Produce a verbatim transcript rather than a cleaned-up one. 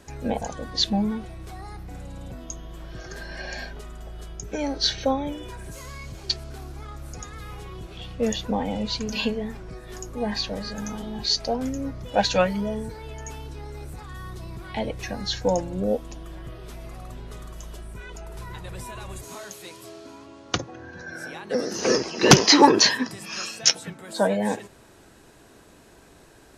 Make that a little bit smaller. Yeah, that's fine. Just my O C D there. Rasterizer almost done. Rasterizer there. Edit, transform, warp. I never said I was perfect. See, I never going to want. Sorry that.